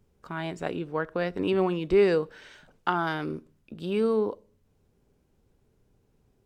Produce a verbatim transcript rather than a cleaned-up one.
clients that you've worked with, and even when you do, um, you